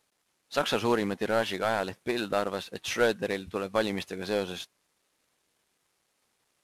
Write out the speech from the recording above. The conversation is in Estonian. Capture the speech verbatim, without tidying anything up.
Saksa suurima tiraažiga ajaleht Bild arvas, et Schröderil tuleb valimistega seoses